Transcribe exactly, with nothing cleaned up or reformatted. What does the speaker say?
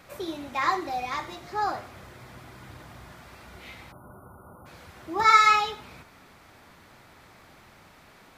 Seen down the rabbit hole. Why?